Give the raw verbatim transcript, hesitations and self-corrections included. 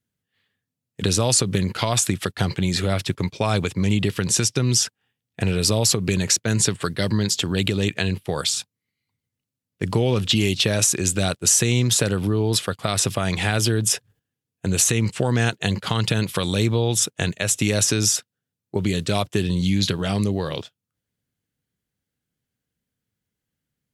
It has also been costly for companies who have to comply with many different systems, and it has also been expensive for governments to regulate and enforce. The goal of G H S is that the same set of rules for classifying hazards and the same format and content for labels and S D Ss will be adopted and used around the world.